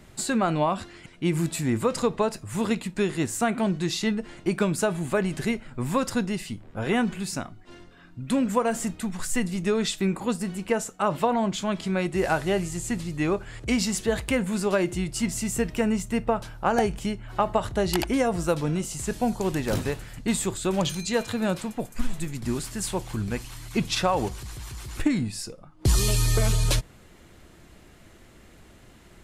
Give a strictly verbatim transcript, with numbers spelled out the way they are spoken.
ce manoir et vous tuez votre pote, vous récupérerez cinquante de shield et comme ça vous validerez votre défi. Rien de plus simple. Donc voilà, c'est tout pour cette vidéo. Je fais une grosse dédicace à Valenchouin qui m'a aidé à réaliser cette vidéo et j'espère qu'elle vous aura été utile. Si c'est le cas, n'hésitez pas à liker, à partager et à vous abonner si c'est pas encore déjà fait. Et sur ce, moi je vous dis à très bientôt pour plus de vidéos. C'était Sois Cool Mec et ciao. Peace.